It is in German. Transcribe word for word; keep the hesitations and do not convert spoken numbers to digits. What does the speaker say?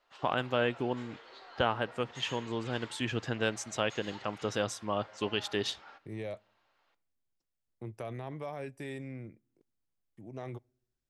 Vor allem, weil Gon da halt wirklich schon so seine Psychotendenzen zeigt in dem Kampf das erste Mal so richtig. Ja. Und dann haben wir halt den die unangenehm